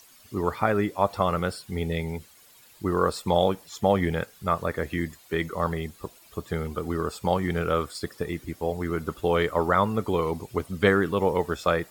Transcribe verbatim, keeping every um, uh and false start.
we were highly autonomous, meaning we were a small small unit, not like a huge, big army p- platoon, but we were a small unit of six to eight people. We would deploy around the globe with very little oversight